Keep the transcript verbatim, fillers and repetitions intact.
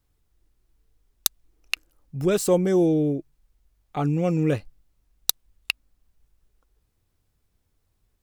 Buah some o anu anu le.